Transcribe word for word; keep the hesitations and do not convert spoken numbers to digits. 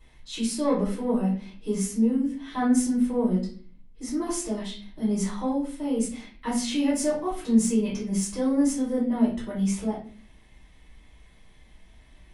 She saw before her his smooth, handsome forehead, his moustache, and his whole face, as she had so often seen it in the stillness of the night when he slept.